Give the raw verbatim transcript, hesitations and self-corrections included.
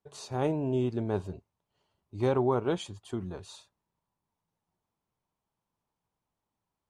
Tesɛin n yinelmaden, gar warrac d tullas.